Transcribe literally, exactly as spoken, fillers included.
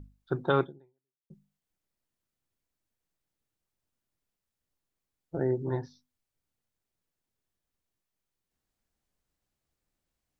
خدتها. طيب ماشي.